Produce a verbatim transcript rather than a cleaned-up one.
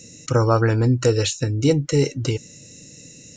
Probablemente descendiente de